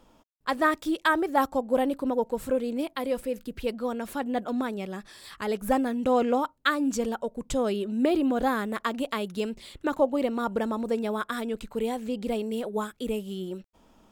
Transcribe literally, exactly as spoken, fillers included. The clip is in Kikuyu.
Athaki a mithako ngurani kuma guku bururi-ini ario Faith Kipyegon, Ferdinand Omanyala, Alexander Ndolo, Angela Okutoi, Mary Moraa na angi aingi makongwire mambura ma muthenya wa ahanyuki kuria thingira-ini wa iregi.